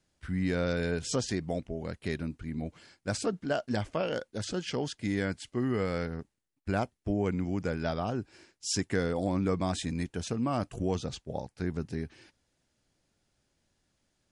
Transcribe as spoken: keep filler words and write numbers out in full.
Puis euh, ça, c'est bon pour euh, Cayden Primo. La seule, pla- l'affaire, la seule chose qui est un petit peu euh, plate pour au niveau de Laval, c'est qu'on l'a mentionné, tu as seulement trois espoirs. Tu veux dire.